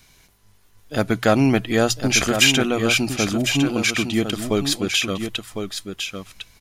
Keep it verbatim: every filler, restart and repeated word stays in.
Er begann mit ersten schriftstellerischen Versuchen und studierte Volkswirtschaft.